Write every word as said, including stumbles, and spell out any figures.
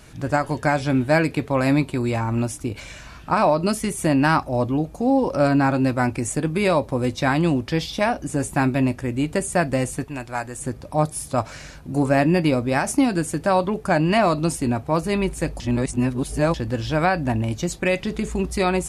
da tako kažem, velike polemike u javnosti, a odnosi se na odluku Narodne banke Srbije o povećanju učešća za stambene kredite sa deset na dvadeset posto. Guverner je objasnio da se ta odluka ne odnosi na pozajmice koje država, da neće sprečiti funkcionisanje